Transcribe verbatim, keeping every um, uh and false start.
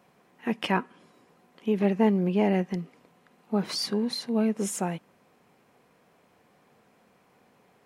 Akka, iberdan mgaraden, wa fessus wayeḍ ẓẓay.